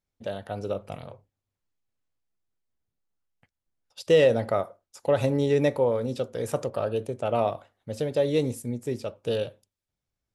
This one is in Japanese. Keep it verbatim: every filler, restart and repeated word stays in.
みたいな感じだったのよ。そして、なんか、そこら辺にいる猫にちょっと餌とかあげてたら、めちゃめちゃ家に住み着いちゃって、